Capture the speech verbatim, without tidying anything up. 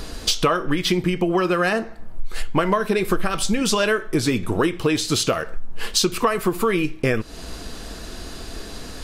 Start reaching people where they're at? My Marketing for Cops newsletter is a great place to start. Subscribe for free and